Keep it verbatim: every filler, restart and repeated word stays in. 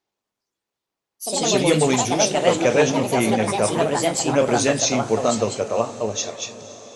Seria molt injust perquè res no feia inevitable una presència important del català a la xarxa.